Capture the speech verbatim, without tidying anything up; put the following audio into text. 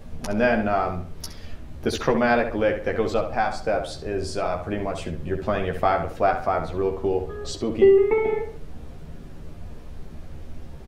And then um, this chromatic lick that goes up half steps is uh, pretty much you're, you're playing your five to flat five. It's real cool, spooky.